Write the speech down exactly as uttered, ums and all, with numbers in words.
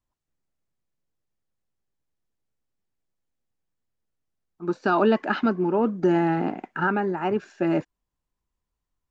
بص هقول لك احمد مراد آه، عمل عارف آه،